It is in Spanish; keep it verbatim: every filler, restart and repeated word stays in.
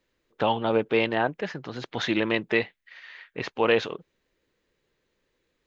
Estaba una V P N antes, entonces posiblemente es por eso.